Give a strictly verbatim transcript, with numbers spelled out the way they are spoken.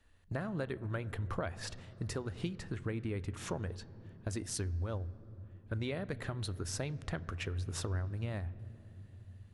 Now let it remain compressed until the heat has radiated from it, as it soon will, and the air becomes of the same temperature as the surrounding air.